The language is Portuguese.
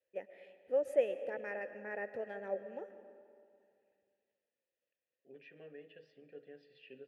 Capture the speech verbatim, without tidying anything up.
Você tá maratonando alguma? Ultimamente, assim, que eu tenho assistido